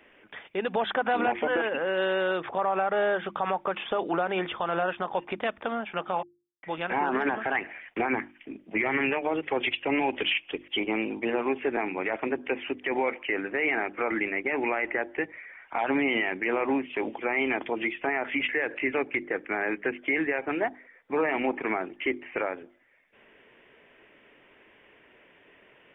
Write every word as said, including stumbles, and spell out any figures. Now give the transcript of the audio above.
Endi boshqa davlatlar fuqarolari shu qamoqqa tushsa, ularning elchixonalari shunaqa olib ketyaptimi? Shunaqa bo'lgani? Ha, mana qarang. Mana bu yonimda hozir Tojikistonda o'tirishibdi. Keyin Belorussiyadan bor. Yaqinda bitta sudga borib keldi-da, yana Prolinaga. Ular aytayapti, Armeniya, Belorussiya, Ukraina, Tojikiston yaxshi ishlayapti, tez olib ketyapti. Mana bittasi keldi yaqinda, biror ham o'tirmadi, ketdi sirasi.